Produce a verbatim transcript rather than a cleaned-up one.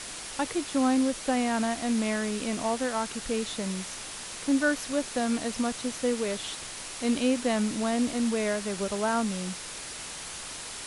I could join with Diana and Mary in all their occupations, converse with them as much as they wished, and aid them when and where they would allow me.